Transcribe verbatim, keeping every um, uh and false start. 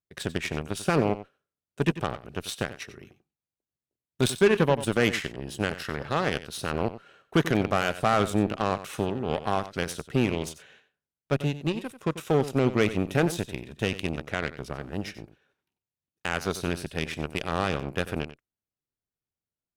exhibition of the Salon, the department of statuary. The spirit of observation is naturally high at the Salon, quickened by a thousand artful or artless appeals, but it need have put forth no great intensity to take in the characters I mention. As a solicitation of the eye on definite